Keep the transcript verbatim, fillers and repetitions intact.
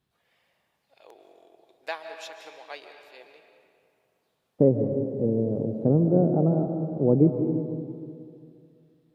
او دعم بشكل معين، فاهمني؟ فاهم. آه، والكلام ده انا واجهته